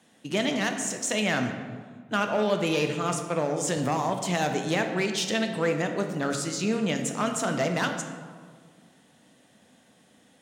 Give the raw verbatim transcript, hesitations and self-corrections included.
beginning at six a.m. Not all of the eight hospitals involved have yet reached an agreement with nurses' unions. On Sunday, Mount